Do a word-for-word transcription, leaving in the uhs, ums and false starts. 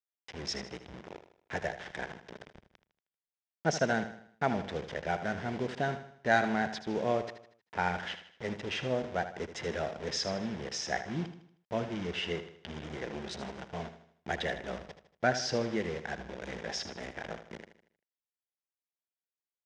که زندگی رو هدف قرار دادم. مثلا همونطور که قبلا هم گفتم در مطبوعات پخش، انتشار و اطلاع رسانی صحیح، پایه‌ی شکل‌گیری روزنامه‌ها، مجلات و سایر انواع رسانه قرار گرفت.